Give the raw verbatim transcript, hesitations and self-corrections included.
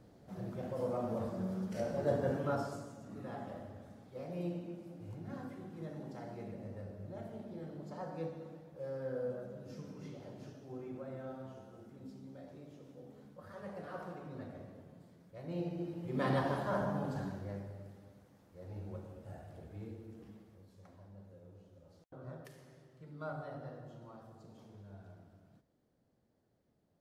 Yang orang buat ada dermas tidak ada. Yani هنا يمكن المتعقد الادب، لا يمكن المتعقد نشوفوا شي حد نشوفوا روايه، نشوفوا فيلم سينمائي، نشوفوا واخا انا كنعرفوا ديك المكان. يعني بمعنى اخر المتعقد يعني هو الكتاب الكبير محمد رشد كما